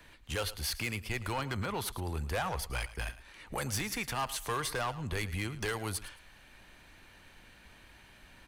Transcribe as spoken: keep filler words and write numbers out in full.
Just a skinny kid going to middle school in Dallas back then. When Z Z Top's first album debuted, there was